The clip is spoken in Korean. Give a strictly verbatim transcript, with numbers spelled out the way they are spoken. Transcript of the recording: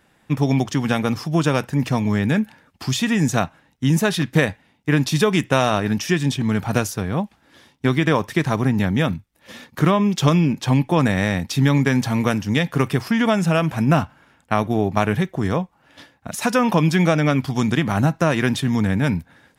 보건복지부 장관 후보자 같은 경우에는 부실 인사, 인사 실패 이런 지적이 있다 이런 취재진 질문을 받았어요. 여기에 대해 어떻게 답을 했냐면 그럼 전 정권에 지명된 장관 중에 그렇게 훌륭한 사람 봤나라고 말을 했고요. 사전 검증 가능한 부분들이 많았다 이런 질문에는